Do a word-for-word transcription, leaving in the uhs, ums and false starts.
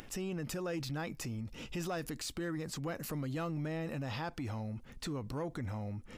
Teen until age nineteen, his life experience went from a young man in a happy home to a broken home,